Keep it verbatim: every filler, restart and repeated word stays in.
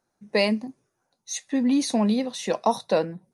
Pen publie son livre sur Horton.